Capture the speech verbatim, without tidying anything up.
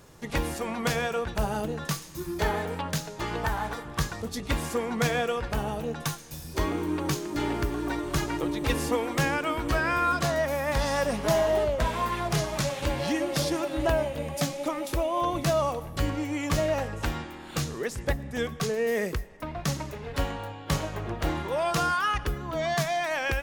You get so mad about it, about it, about it. Don't you get so mad about it? Don't you get so mad about it? Hey, you should learn to control your feelings respectively.